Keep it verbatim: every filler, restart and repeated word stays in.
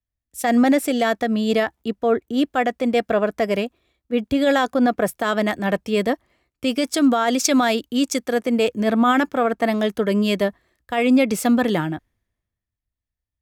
സന്മനസ്സില്ലാത്ത മീര ഇപ്പോൾ ഈ പടത്തിന്റെ പ്രവർത്തകരെ വിഡ്ഢികളാക്കുന്ന പ്രസ്താവന നടത്തിയത്, തികച്ചും ബാലിശമായി ഈ ചിത്രത്തിന്റെ നിർമ്മാണ പ്രവർത്തനങ്ങൾ തുടങ്ങിയത് കഴിഞ്ഞ ഡിസംബറിലാണ്